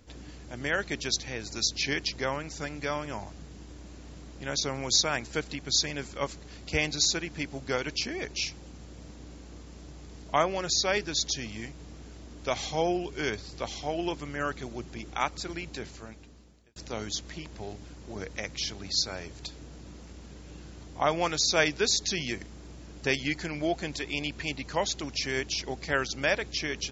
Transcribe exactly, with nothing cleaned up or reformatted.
America just has this church-going thing going on. You know, someone was saying fifty percent of, of Kansas City people go to church. I want to say this to you. The whole earth, the whole of America would be utterly different if those people were actually saved. I want to say this to you, that you can walk into any Pentecostal church or charismatic church